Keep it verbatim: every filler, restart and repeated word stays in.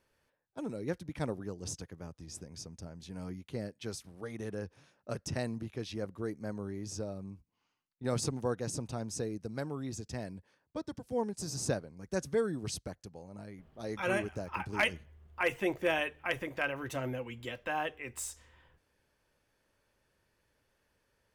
I don't know. You have to be kind of realistic about these things sometimes. You know, you can't just rate it a, a ten because you have great memories. Um, you know, some of our guests sometimes say the memory is a ten, but the performance is a seven. Like, that's very respectable, and I, I agree and I, with that completely. I, I think that I think that every time that we get that, it's